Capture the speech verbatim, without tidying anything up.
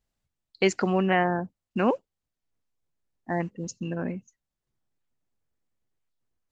Es como una, ¿no? Ah, entonces no es.